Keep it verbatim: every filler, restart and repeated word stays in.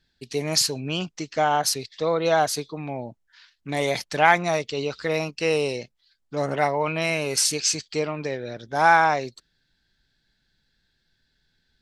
y tienen su mística, su historia, así como media extraña de que ellos creen que los dragones sí existieron de verdad. Y